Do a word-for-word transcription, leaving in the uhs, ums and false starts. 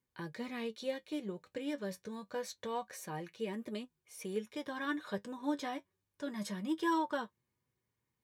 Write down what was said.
अगर आइकिया के लोकप्रिय वस्तुओं का स्टॉक साल के अंत में सेल के दौरान खत्म हो जाए तो न जाने क्या होगा।